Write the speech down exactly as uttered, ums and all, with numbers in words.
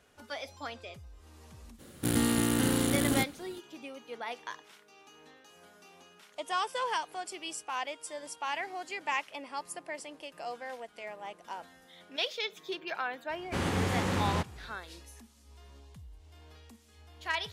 but it's pointed. Then eventually you can do it with your leg up. It's also helpful to be spotted, so the spotter holds your back and helps the person kick over with their leg up. Make sure to keep your arms by your ears at all times. Try to